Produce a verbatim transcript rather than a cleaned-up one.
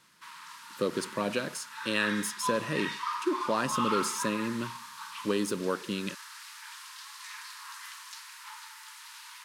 focused projects and said, hey, could you apply some of those same ways of working